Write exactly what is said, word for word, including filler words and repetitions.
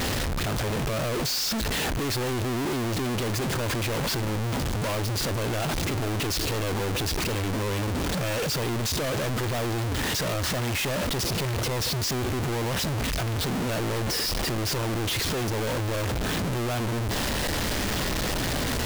can't say anywhere else. Recently he, he was doing gigs at coffee shops and bars and stuff like that. People would just kind of, were just kind of ignoring him. Uh, so he would start improvising sort of funny shit just to kind of test and see if people were listening. And something that led to the song, which explains a lot of the, the random